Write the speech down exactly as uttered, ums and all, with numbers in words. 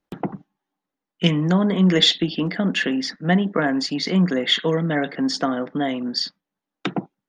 In non-English speaking countries, many brands use English or American-styled names.